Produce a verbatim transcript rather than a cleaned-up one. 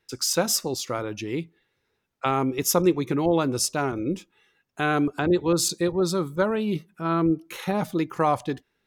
successful strategy. Um, it's something we can all understand. Um, and it was it was a very um, carefully crafted